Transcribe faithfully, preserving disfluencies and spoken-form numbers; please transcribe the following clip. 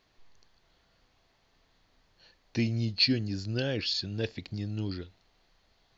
ты ниче не знаешься нафиг не нужен